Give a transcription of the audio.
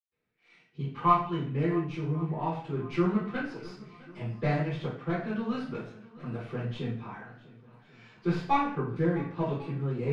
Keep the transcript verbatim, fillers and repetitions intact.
He promptly married Jerome off to a German princess and banished a pregnant Elizabeth from the French Empire. Despite her very public humiliation,